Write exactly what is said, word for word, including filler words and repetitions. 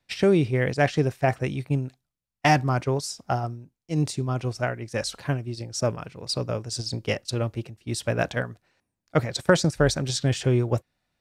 show you here is actually the fact that you can add modules um, into modules that already exist. We're kind of using a submodule, so though this isn't Git, so don't be confused by that term. Okay, so first things first, I'm just going to show you what